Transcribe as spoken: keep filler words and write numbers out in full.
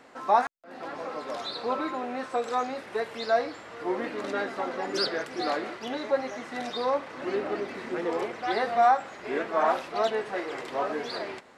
Covid उन्नाइस संक्रमित व्यक्तिलाई कोभिड उन्नाइस संक्रमित व्यक्तिलाई कुनै पनि किसिमको कुनै पनि किसिमको भेदभाव भेदभाव गर्ने छैन।